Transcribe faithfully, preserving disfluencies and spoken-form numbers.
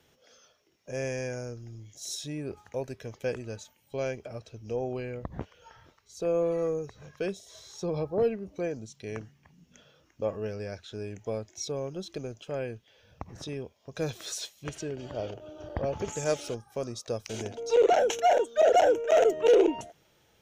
and see all the confetti that's flying out of nowhere. So, so I've already been playing this game. Not really, actually, but so I'm just gonna try and see what kind of facility they have. Well, I think they have some funny stuff in it.